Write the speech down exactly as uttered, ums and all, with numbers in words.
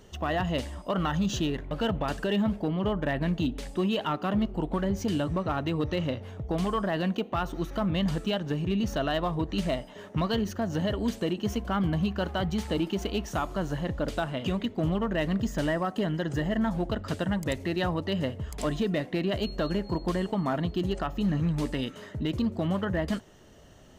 पाया है और ना ही शेर। अगर बात करें हम कोमोडो ड्रैगन की तो ये आकार में क्रोकोडाइल से लगभग आधे होते हैं। कोमोडो ड्रैगन के पास उसका मेन हथियार जहरीली सलाइवा होती है, मगर इसका जहर उस तरीके से काम नहीं करता जिस तरीके से एक सांप का जहर करता है, क्योंकि कोमोडो ड्रैगन की सलाइवा के अंदर जहर न होकर खतरनाक बैक्टीरिया होते हैं और ये बैक्टीरिया एक तगड़े क्रोकोडाइल को मारने के लिए काफी नहीं होते। लेकिन कोमोडो ड्रैगन